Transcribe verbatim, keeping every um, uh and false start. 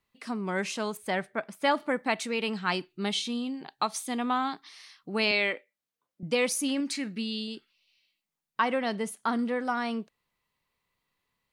commercial self self-perpetuating hype machine of cinema where there seemed to be, I don't know, this underlying